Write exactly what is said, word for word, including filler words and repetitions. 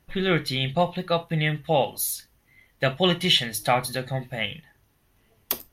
popularity in public opinion polls, the politician started a campaign.